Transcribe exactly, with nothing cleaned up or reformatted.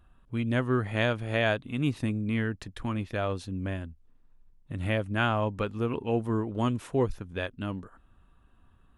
We never have had anything near to twenty thousand men, and have now but little over one-fourth of that number.